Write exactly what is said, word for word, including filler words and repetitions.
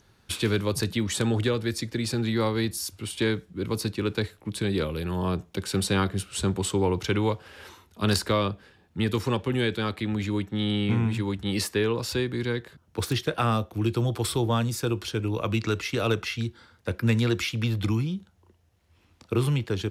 Prostě ve dvaceti už jsem mohl dělat věci, které jsem dříve víc prostě ve dvaceti letech kluci nedělali, no a tak jsem se nějakým způsobem posouval dopředu a, a dneska mě to furt naplňuje, je to nějaký můj životní, hmm. životní styl asi, bych řekl. Poslyšte, a kvůli tomu posouvání se dopředu a být lepší a lepší, tak není lepší být druhý? Rozumíte, že